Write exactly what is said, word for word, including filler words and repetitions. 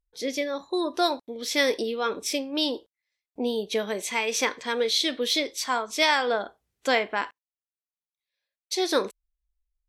之间的互动不像以往亲密，你就会猜想他们是不是吵架了，对吧？这种